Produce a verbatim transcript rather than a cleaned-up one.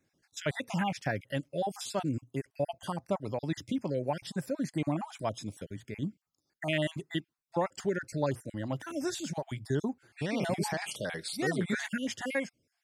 So I hit the hashtag, and all of a sudden, it all popped up with all these people that were watching the Phillies game when I was watching the Phillies game. And it brought Twitter to life for me. I'm like, oh, this is what we do. Yeah, you know, use hashtags. Yeah, we use hashtags.